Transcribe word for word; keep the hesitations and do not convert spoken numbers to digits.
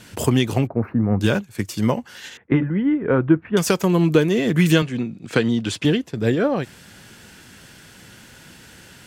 Premier grand conflit mondial, effectivement. Et lui, euh, depuis un certain nombre d'années, lui vient d'une famille de spirites, d'ailleurs.